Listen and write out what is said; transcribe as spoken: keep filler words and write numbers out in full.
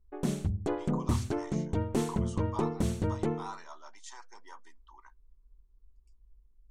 Nicholas Nash, come suo padre, va in mare alla ricerca di avventure.